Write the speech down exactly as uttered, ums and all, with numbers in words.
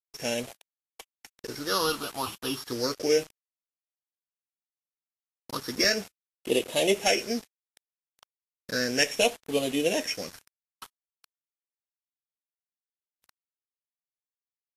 time. Because we got a little bit more space to work with. Once again, get it kind of tightened. And then next up, we're going to do the next one.